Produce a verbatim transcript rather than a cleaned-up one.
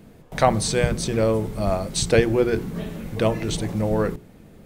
Common sense, you know, uh, stay with it. Don't just ignore it.